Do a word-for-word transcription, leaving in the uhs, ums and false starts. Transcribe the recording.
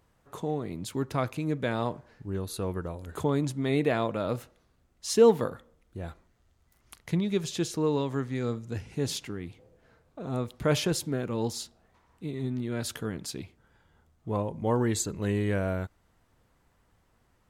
coins. We're talking about real silver dollar coins made out of silver. Yeah. Can you give us just a little overview of the history of precious metals in U S currency? Well, more recently, uh,